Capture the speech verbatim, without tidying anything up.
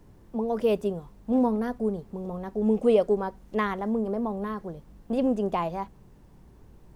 มึงโอเคจริงเหรอมึงมองหน้ากูนี่มึงมองหน้ากูมึงคุยกับกูมานานแล้วมึงยังไม่มองหน้ากูเลยนี่มึงจริงใจใช่